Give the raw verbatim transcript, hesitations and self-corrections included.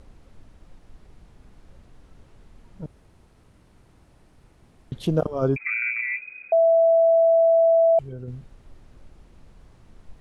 İki ne var? Diyorum.